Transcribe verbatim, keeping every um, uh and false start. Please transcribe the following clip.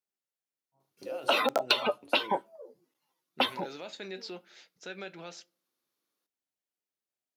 Ja, das ist eine Also was, wenn jetzt so, sag mal, du hast